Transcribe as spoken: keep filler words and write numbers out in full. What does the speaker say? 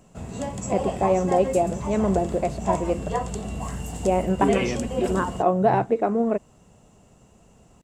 etika yang baik ya, maksudnya membantu S R gitu ya, entah yeah, yeah, maaf atau enggak, tapi kamu ngerti